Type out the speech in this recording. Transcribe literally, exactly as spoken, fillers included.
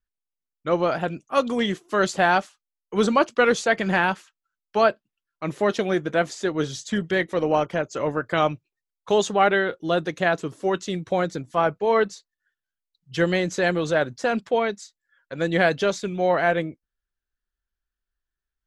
Nova had an ugly first half. It was a much better second half, but unfortunately the deficit was just too big for the Wildcats to overcome. Cole Swider led the Cats with fourteen points and five boards. Jermaine Samuels added ten points. And then you had Justin Moore adding